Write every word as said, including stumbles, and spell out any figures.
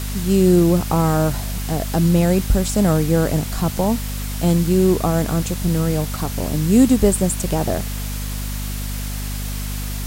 you are a, a married person or you're in a couple and you are an entrepreneurial couple and you do business together,